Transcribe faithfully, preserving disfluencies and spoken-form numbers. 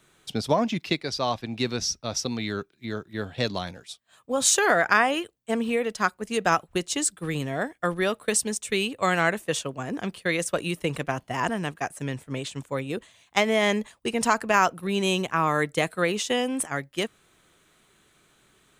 Why don't you kick us off and give us uh, some of your, your, your headliners? Well, sure. I am here to talk with you about which is greener, a real Christmas tree or an artificial one. I'm curious what you think about that, and I've got some information for you. And then we can talk about greening our decorations, our gifts,